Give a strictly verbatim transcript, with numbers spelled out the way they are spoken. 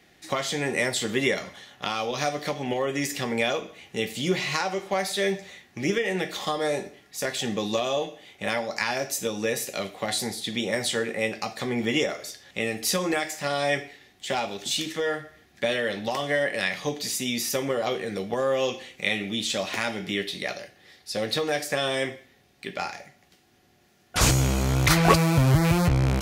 Question and answer video. Uh, we'll have a couple more of these coming out. And if you have a question, leave it in the comment section below and I will add it to the list of questions to be answered in upcoming videos. And until next time, travel cheaper, better, and longer, and I hope to see you somewhere out in the world and we shall have a beer together. So until next time, goodbye.